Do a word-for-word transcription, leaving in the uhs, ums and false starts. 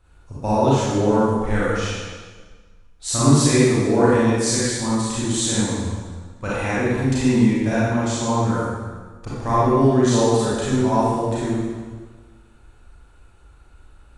Abolish war or perish. Some say the war ended six months too soon, but had it continued that much longer, the probable results are too awful to